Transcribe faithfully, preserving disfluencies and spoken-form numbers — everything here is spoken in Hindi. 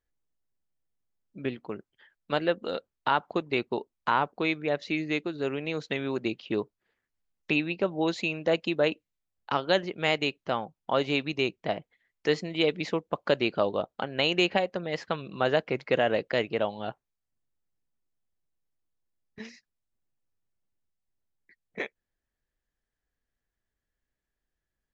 बिल्कुल। मतलब अ, आप खुद देखो, आप कोई वेब सीरीज देखो, जरूरी नहीं उसने भी वो देखी हो। टीवी का वो सीन था कि भाई, अगर ज- मैं देखता हूँ और ये भी देखता है, तो इसने ये एपिसोड पक्का देखा होगा, और नहीं देखा है तो मैं इसका मजा किरकिरा रह- करके रहूंगा।